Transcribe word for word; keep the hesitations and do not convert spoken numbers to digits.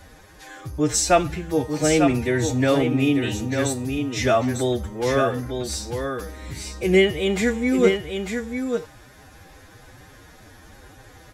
With some people With claiming some people there's no claiming meaning, there's no just meaning, jumbled just words. Jumbled words. In an interview, in with, an interview with